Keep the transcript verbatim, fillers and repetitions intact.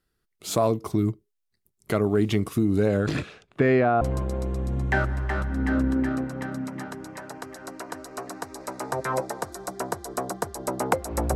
Solid clue. Got a raging clue there. They, uh...